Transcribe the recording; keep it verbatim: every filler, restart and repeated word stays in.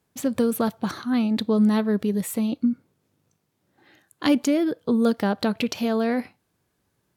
of those left behind will never be the same. I did look up Doctor Taylor,